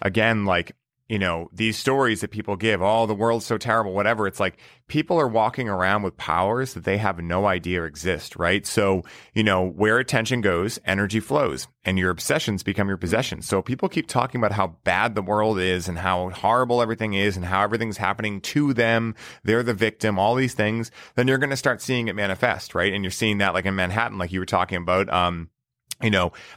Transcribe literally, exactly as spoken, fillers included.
again, like, you know, these stories that people give, oh, the world's so terrible, whatever. It's like people are walking around with powers that they have no idea exist, right? So, you know, where attention goes, energy flows, and your obsessions become your possessions. So people keep talking about how bad the world is and how horrible everything is and how everything's happening to them. They're the victim, all these things. Then you're going to start seeing it manifest, right? And you're seeing that like in Manhattan, like you were talking about, um, you know,